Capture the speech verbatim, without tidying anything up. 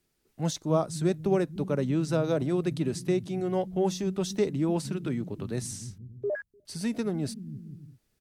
もしくはスウェットウォレットからユーザーが利用できるステーキングの報酬として利用するということです。続いてのニュース。